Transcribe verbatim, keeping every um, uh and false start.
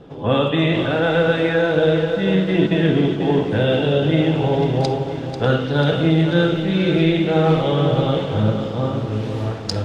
وبآيات القرآن هم فتائل فينا